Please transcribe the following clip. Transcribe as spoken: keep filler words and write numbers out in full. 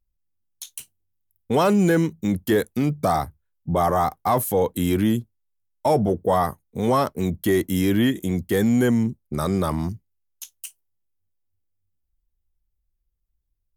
Nwanne m nke nta gbara afọ iri, ọ bụkwa nwa nke iri nke nne m na nna m.